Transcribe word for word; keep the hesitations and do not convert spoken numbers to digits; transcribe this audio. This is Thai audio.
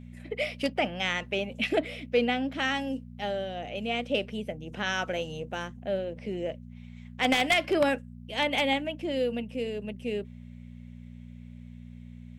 ชุดแต่งงานไปไปนั่งข้างเออไอเนี้ยเทพีสันติภาพอะไรอย่างงี้ปะเออคืออันนั้นน่ะคือมันอันอันนั้นมันคือมันคือมันคือ